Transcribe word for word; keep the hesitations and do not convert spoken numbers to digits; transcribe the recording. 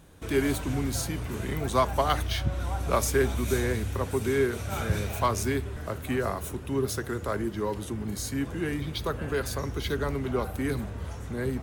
interesse do município em usar parte da sede do D R para poder é, fazer aqui a futura Secretaria de Obras do município, e aí a gente está conversando para chegar no melhor termo, né, e